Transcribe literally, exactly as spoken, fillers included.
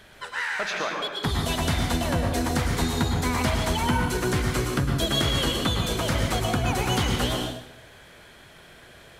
Let's try it.